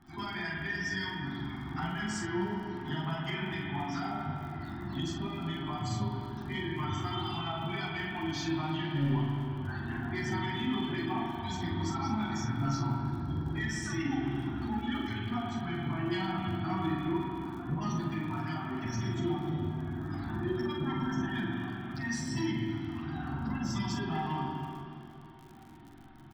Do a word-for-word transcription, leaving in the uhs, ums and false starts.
L'histoire des vassaux et les vassals ont appris avec pour le chevalier du roi. Et ça veut dire le vraiment, puisque nous sommes dans cette façon. Et si, au lieu que toi tu me poignardes dans les dos, moi je te poignarde, qu'est-ce que tu as fait? Et toi, professeur, que si, toi, censé la